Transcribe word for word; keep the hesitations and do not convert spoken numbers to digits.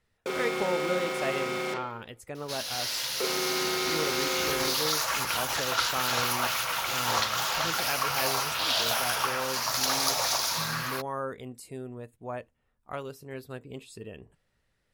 Very cool, really exciting. Uh, it's going to let us be able to reach your users and also find uh, potential advertisers and sponsors that will be more in tune with what our listeners might be interested in.